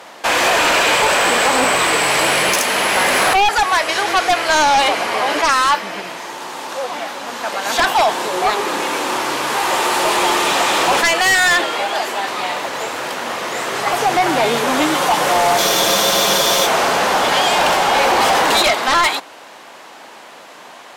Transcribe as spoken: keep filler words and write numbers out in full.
เฮ้ยสมัยมีลูกเขาเต็มเลยครับชัฟเฟิลใครหน้าเขาจะเล่นใหญ่มันไม่มีของเกลียดหน้า